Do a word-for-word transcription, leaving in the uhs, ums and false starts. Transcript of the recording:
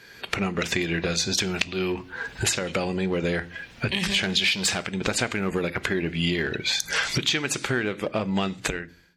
Penumbra Theatre does, is doing with Lou and Sarah Bellamy, where they're a mm-hmm. transition is happening, but that's happening over like a period of years. With Jim, it's a period of a month or